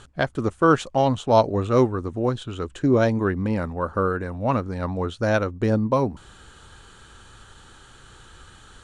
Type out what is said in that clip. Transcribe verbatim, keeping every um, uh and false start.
After the first onslaught was over, the voices of two angry men were heard, and one of them was that of Ben Bowman.